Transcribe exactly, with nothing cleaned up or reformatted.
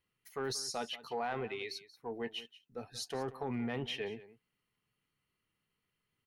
first such calamities for which the historical mention